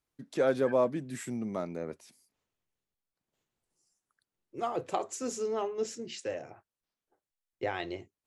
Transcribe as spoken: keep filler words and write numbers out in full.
Ki acaba bir düşündüm ben de, evet. Na, tatsızlığını anlasın işte ya. Yani